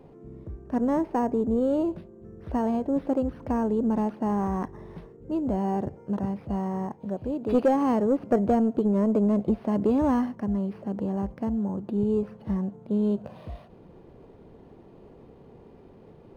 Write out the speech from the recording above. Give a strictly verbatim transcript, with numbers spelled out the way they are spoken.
Karena saat ini Saleh itu sering sekali merasa minder, merasa gak pede jika harus berdampingan dengan Isabella, karena Isabella kan modis, cantik.